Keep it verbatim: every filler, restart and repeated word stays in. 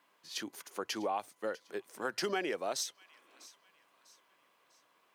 too, for too off for, for too many of us.